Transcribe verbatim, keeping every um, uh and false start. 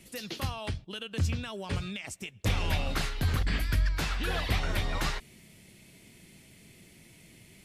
and fall. Little did you know I'm a nasty dog. Yeah.